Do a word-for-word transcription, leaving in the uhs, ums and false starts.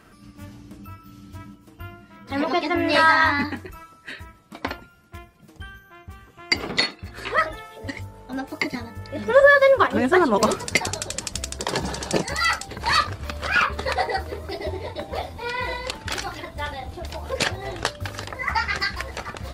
잘 먹겠습니다. 엄마 포크 잡았다. 풀어줘야 되는 거 아니야? 하나 먹어.